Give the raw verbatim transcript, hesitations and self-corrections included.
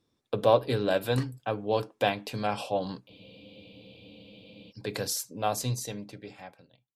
About eleven, I walked back to my home because nothing seemed to be happening.